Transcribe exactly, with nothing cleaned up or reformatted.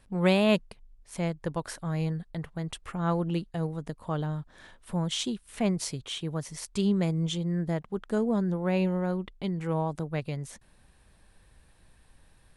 "Reg," said the box iron, and went proudly over the collar, for she fancied she was a steam engine that would go on the railroad and draw the wagons.